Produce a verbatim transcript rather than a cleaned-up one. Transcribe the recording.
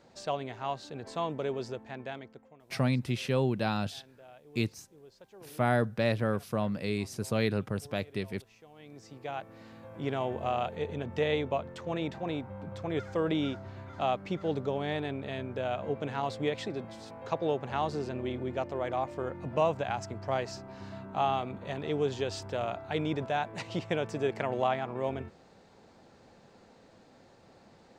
selling a house in its own, but it was the pandemic, the coronavirus. Trying to show that and, uh, it was, it's it was such a far better from a societal perspective. If showings, he got, you know, uh, in a day about twenty, twenty, twenty or thirty uh, people to go in and, and uh, open house. We actually did a couple open houses, and we, we got the right offer above the asking price. Um, and it was just, uh, I needed that, you know, to, to kind of rely on Roman.